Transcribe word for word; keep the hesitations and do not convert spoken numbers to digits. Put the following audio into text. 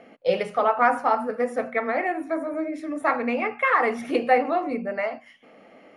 Eles colocam as fotos da pessoa, porque a maioria das pessoas a gente não sabe nem a cara de quem está envolvido, né?